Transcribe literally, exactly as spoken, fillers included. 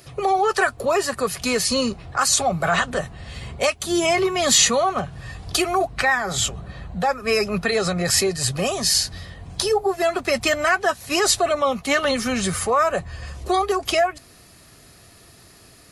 Uma outra coisa que eu fiquei assim assombrada é que ele menciona que no caso da empresa Mercedes-Benz, que o governo do P T nada fez para mantê-la em Juiz de Fora, quando eu quero